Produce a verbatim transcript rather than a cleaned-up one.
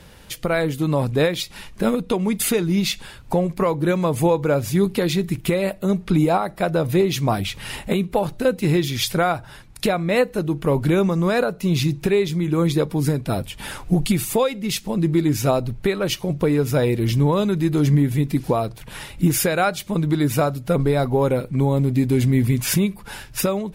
praias do Nordeste. Então eu estou muito feliz com o programa Voa Brasil, que a gente quer ampliar cada vez mais. É importante registrar que a meta do programa não era atingir três milhões de aposentados. O que foi disponibilizado pelas companhias aéreas no ano de dois mil e vinte e quatro e será disponibilizado também agora no ano de dois mil e vinte e cinco são